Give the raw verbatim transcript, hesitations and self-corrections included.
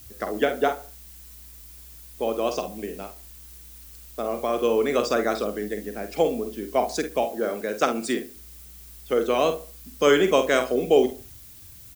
九一一過咗十五年啦，但我發到呢個世界上邊仍然係充滿住各式各樣嘅爭戰，除咗對呢個嘅恐怖